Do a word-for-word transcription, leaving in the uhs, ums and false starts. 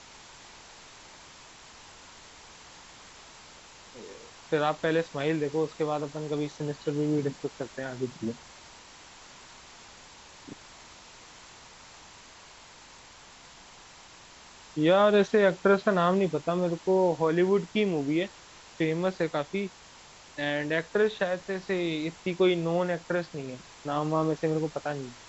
फिर आप पहले स्माइल देखो, उसके बाद अपन कभी सिनिस्टर भी, भी डिस्कस करते हैं आगे चीजें। यार ऐसे एक्ट्रेस का नाम नहीं पता मेरे को, हॉलीवुड की मूवी है, फेमस है काफी। एंड एक्ट्रेस शायद से ऐसे इतनी कोई नोन एक्ट्रेस नहीं है, नाम वाम ऐसे मेरे को पता नहीं है।